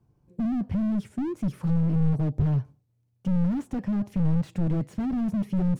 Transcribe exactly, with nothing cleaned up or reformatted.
Unabhängig fühlt sich Frauen in Europa. Die Mastercard Finanzstudie zweitausendvierundzwanzig